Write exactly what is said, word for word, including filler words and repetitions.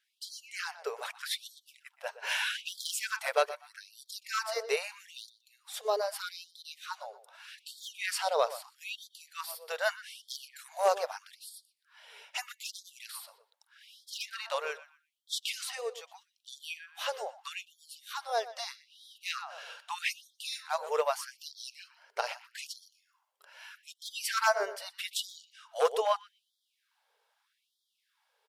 기가 또 말씀이 있습니다. 이 기사가 대박입니다. 이기까지 내물이 수많은 살인끼리 한옥 이기에 살아왔어. 이것들은 이기 근무하게 만들었어. 행복해지기 이랬어. 이들이 너를 지켜 세워주고 이기 환호 너를 환호할 때 야 너 행복해? 라고 물어봤을 때 이기 나 행복해지네요. 이기 살았는지 빛이 어두웠